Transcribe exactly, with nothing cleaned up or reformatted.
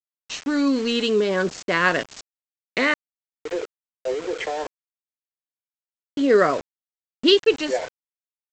true leading man status. And he's a hero. He could just yeah.